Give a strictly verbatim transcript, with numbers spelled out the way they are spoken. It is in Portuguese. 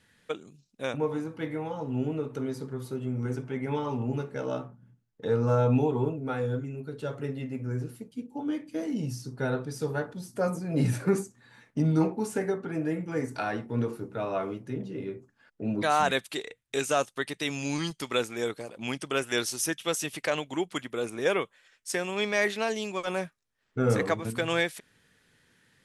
É. Uma vez eu peguei uma aluna, eu também sou professor de inglês, eu peguei uma aluna que ela, ela morou em Miami, nunca tinha aprendido inglês. Eu fiquei, como é que é isso, cara? A pessoa vai para os Estados Unidos e não consegue aprender inglês. Aí quando eu fui para lá, eu entendi o motivo. Cara, é porque. Exato, porque tem muito brasileiro, cara. Muito brasileiro. Se você, tipo assim, ficar no grupo de brasileiro, você não imerge na língua, né? Você Não, acaba ficando um refém.